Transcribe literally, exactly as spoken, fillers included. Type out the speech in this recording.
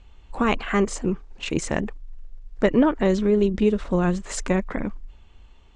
"Quite handsome," she said, "but not as really beautiful as the Scarecrow."